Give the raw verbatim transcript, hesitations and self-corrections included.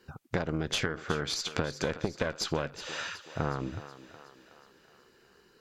got to mature first, but I think that's what um,